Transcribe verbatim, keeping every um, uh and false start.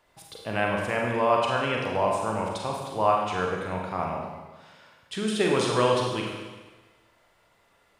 and I'm a family law attorney at the law firm of Tuft, Locke, Jervik and O'Connell. Tuesday was a relatively